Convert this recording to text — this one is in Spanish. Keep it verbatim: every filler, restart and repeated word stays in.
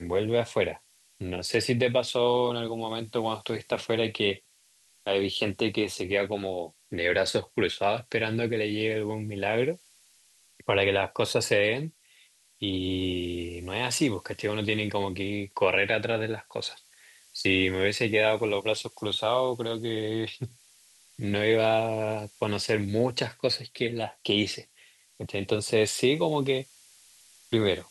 vuelve afuera. No sé si te pasó en algún momento cuando estuviste afuera que hay gente que se queda como de brazos cruzados esperando a que le llegue algún milagro para que las cosas se den. Y no es así, pues, ¿cachai? Uno tiene como que correr atrás de las cosas. Si me hubiese quedado con los brazos cruzados, creo que no iba a conocer muchas cosas que las que hice. ¿Cachai? Entonces, sí, como que, primero.